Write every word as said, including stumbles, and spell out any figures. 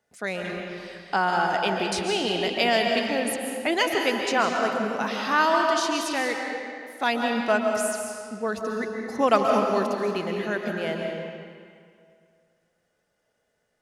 frame uh, in between. And because, I mean, that's a big jump. Like, how does she start finding books worth, re- quote unquote, worth reading, in her opinion?